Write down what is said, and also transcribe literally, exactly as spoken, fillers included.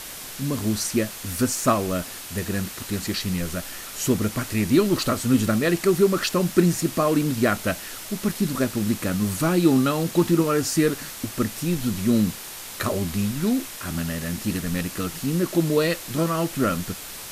Uma Rússia vassala da grande potência chinesa. Sobre a pátria dele, nos Estados Unidos da América, ele vê uma questão principal e imediata. O Partido Republicano vai ou não continuar a ser o partido de um caudilho, à maneira antiga da América Latina, como é Donald Trump?